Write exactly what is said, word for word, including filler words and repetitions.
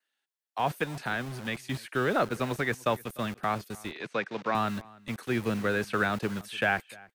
oftentimes makes you screw it up. It's almost like a self-fulfilling prophecy. It's like LeBron in Cleveland where they surround him with Shaq